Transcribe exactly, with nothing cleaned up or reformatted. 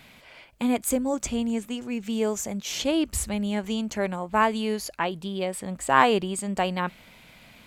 And it simultaneously reveals and shapes many of the internal values, ideas, anxieties, and dynamics